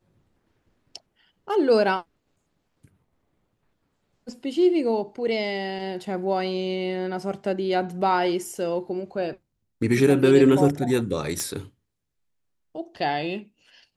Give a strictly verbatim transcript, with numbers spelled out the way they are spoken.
Allora, specifico oppure cioè, vuoi una sorta di advice o comunque Mi piacerebbe avere capire una sorta di cosa? advice. Ok.